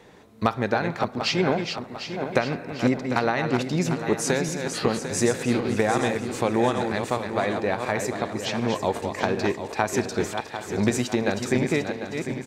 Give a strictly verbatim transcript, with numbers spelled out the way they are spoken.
Mach mir dann einen Cappuccino, dann geht allein durch diesen Prozess schon sehr viel Wärme verloren, einfach weil der heiße Cappuccino auf die kalte Tasse trifft. Und bis ich den dann trinke,